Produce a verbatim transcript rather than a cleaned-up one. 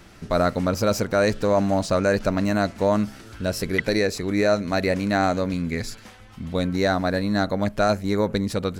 Para conversar acerca de esto vamos a hablar esta mañana con la secretaria de Seguridad, Marianina Domínguez. Buen día, Marianina, ¿cómo estás? Diego Penisoto te